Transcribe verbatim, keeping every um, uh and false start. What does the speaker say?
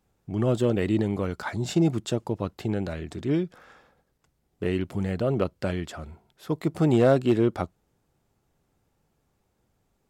무너져 내리는 걸 간신히 붙잡고 버티는 날들을 매일 보내던 몇 달 전, 속 깊은 이야기를 바...